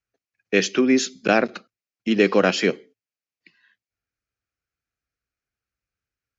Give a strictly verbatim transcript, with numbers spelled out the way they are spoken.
Estudis d'Art i Decoració.